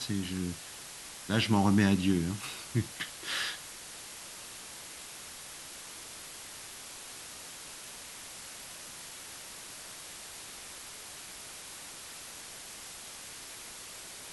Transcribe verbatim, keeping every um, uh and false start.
C'est, je, là, je m'en remets à Dieu, hein.